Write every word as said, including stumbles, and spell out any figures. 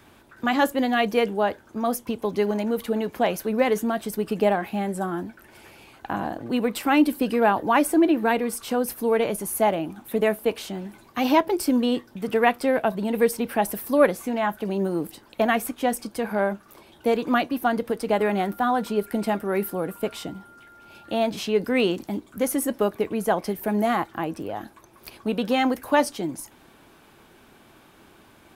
My husband and I did what most people do when they move to a new place. We read as much as we could get our hands on. Uh, we were trying to figure out why so many writers chose Florida as a setting for their fiction. I happened to meet the director of the University Press of Florida soon after we moved, and I suggested to her that it might be fun to put together an anthology of contemporary Florida fiction. And she agreed, and this is the book that resulted from that idea. We began with questions.